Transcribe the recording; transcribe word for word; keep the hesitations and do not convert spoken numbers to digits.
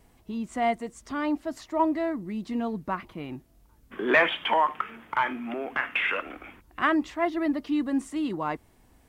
He says it's time for stronger regional backing. Less talk and more action. And treasuring the Cuban Sea, why